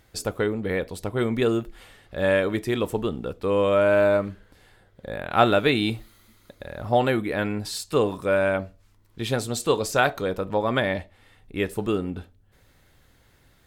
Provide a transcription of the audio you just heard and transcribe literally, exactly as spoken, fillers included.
station. Vi heter Station Bjuv eh, och vi tillhör förbundet. Och eh, alla vi eh, har nog en större... Det känns som en större säkerhet att vara med i ett förbund